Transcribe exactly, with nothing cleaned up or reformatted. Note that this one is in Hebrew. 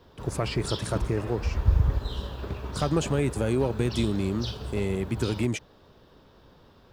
תקופה שהיא חתיכת כאב ראש. חד משמעית, והיו הרבה דיונים אה, בדרגים